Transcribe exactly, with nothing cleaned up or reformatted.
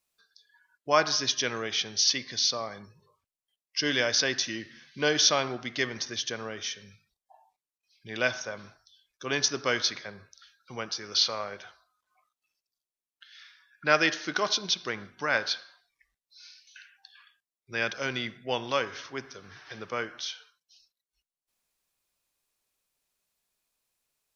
Why does this generation seek a sign? Truly I say to you, no sign will be given to this generation. And he left them, got into the boat again, and went to the other side. Now they'd forgotten to bring bread. They had only one loaf with them in the boat.